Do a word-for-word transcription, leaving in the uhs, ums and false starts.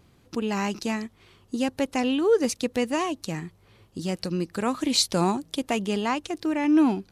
πουλάκια, για πεταλούδες και παιδάκια, για το μικρό Χριστό και τα αγγελάκια του ουρανού.